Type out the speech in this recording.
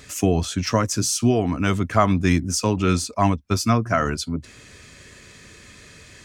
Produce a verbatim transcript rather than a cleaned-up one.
force who tried to swarm and overcome the, the soldiers' armored personnel carriers.